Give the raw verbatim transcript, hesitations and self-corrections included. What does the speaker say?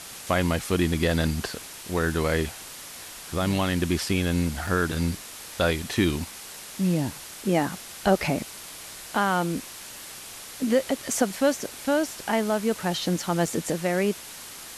find my footing again, and where do I, because I'm wanting to be seen and heard and valued too. Yeah, yeah, okay. Um, the, so first, first, I love your question, Thomas. It's a very